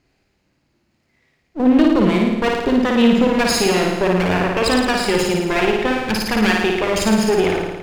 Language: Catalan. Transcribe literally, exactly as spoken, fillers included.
Un document pot contenir informació en forma de representació simbòlica, esquemàtica o sensorial.